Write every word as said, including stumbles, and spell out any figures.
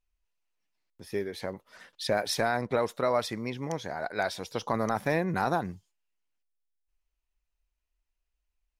Es decir, se ha, se ha, se ha enclaustrado a sí mismo. O sea, las ostras cuando nacen, nadan.